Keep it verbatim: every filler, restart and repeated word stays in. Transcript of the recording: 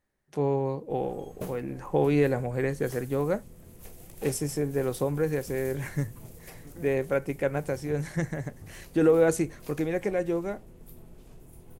po- o, o el hobby de las mujeres de hacer yoga. Ese es el de los hombres de hacer, de practicar natación. Yo lo veo así, porque mira que la yoga